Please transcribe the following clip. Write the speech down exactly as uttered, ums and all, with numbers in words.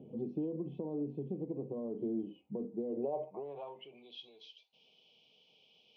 Disabled some of the certificate authorities, but they're not greyed out in this list.